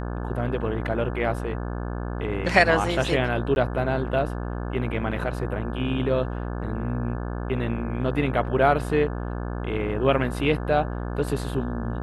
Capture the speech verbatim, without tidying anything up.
justamente por el calor que hace. Eh, claro, como allá sí, llegan sí. a alturas tan altas, tienen que manejarse tranquilos, en, tienen, no tienen que apurarse, eh, duermen siesta, entonces es un